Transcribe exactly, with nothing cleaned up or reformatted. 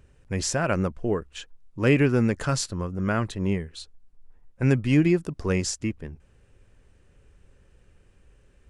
They sat on the porch, later than the custom of the mountaineers, and the beauty of the place deepened.